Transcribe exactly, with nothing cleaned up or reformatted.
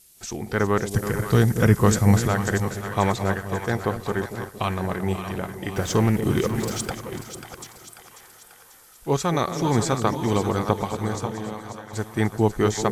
suun terveydestä kertoi erikoishammaslääkäri, hammaslääketieteen tohtori Anna-Mari Nihtilä Itä-Suomen yliopistosta. Osana Suomi sata juhlavuoden tapahtumia asettiin Kuopiossa